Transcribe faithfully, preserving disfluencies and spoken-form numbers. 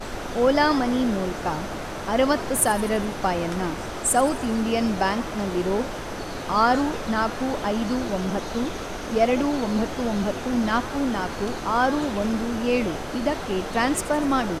ಓಲಾ ಮನಿ ಮೂಲ್ಕ ಅರವತ್ತು ಸಾವಿರ ರೂಪಾಯನ್ನ ಸೌಥ್ ಇಂಡಿಯನ್ ಬ್ಯಾಂಕ್ ನಲ್ಲಿರೋ ಆರು ನಾಲ್ಕು ಐದು ಒಂಬತ್ತು ಎರಡು ಒಂಬತ್ತು ಒಂಬತ್ತು ನಾಲ್ಕು ನಾಲ್ಕು ಆರು ಒಂದು ಏಳು ಇದಕ್ಕೆ ಟ್ರಾನ್ಸ್‌ಫ಼ರ್ ಮಾಡು.